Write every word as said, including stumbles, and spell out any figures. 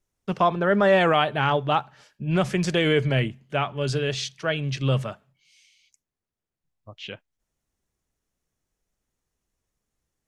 department. They're in my ear right now. That nothing to do with me. That was a strange lover. Gotcha.